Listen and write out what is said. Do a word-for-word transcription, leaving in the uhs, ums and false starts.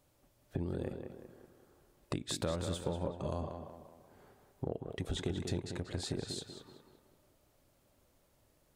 finde ud af dels størrelsesforhold og hvor de forskellige ting skal placeres.